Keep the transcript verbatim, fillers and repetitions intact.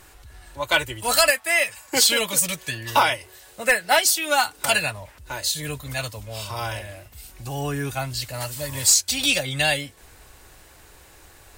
別れてみた。別れて収録するっていう。はい。ので、来週は彼らの収録になると思うので、はいはい、どういう感じかな。ね、式儀がいない